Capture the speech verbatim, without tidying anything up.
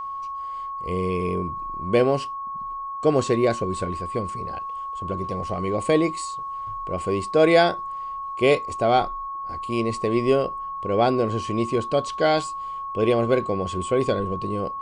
Eh, vemos cómo sería su visualización final. Por ejemplo, aquí tenemos a un amigo Félix, profe de historia, que estaba aquí en este vídeo probando en sus inicios Touchcast. Podríamos ver cómo se visualiza. Ahora mismo tengo